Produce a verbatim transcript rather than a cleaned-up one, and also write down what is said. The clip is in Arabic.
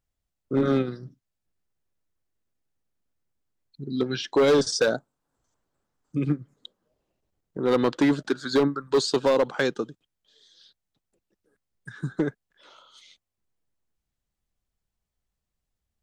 امم اللي مش كويسة. اللي لما بتيجي في التلفزيون بنبص في أقرب حيطة دي.